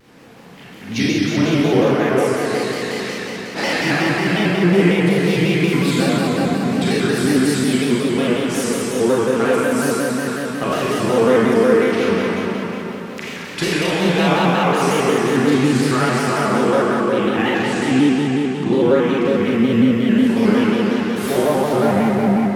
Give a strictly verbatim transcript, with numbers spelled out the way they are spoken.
G twenty-four